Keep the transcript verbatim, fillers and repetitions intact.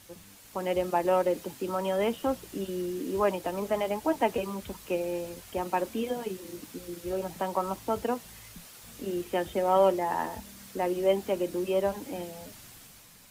poner en valor el testimonio de ellos y, y bueno, y también tener en cuenta que hay muchos que, que han partido y, y hoy no están con nosotros y se han llevado la, la vivencia que tuvieron eh,